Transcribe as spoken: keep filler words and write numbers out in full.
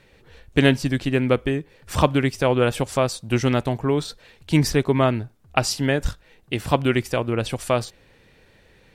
Penalty de Kylian Mbappé, frappe de l'extérieur de la surface de Jonathan Klaus, Kingsley Coman à six mètres et frappe de l'extérieur de la surface.